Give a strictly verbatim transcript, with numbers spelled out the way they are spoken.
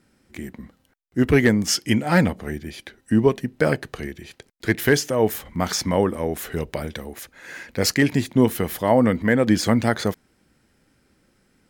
geben. Übrigens, in einer Predigt über die Bergpredigt. Tritt fest auf, mach's Maul auf, hör bald auf. Das gilt nicht nur für Frauen und Männer, die sonntags auf